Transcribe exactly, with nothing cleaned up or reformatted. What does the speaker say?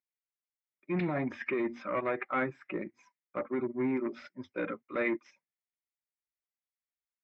Inline skates are like ice skates, but with wheels instead of blades.